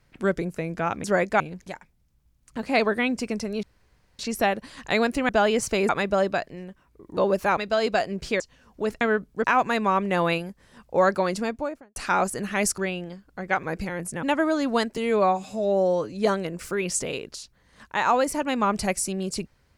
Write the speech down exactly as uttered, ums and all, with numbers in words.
ripping thing got me. Right, got me. Yeah. Okay, we're going to continue. She said, I went through my rebellious phase without my belly button, well, without my belly button pierced, without my mom knowing, or going to my boyfriend's house in high school, ring, or I got my parents know. Never really went through a whole young and free stage. I always had my mom texting me to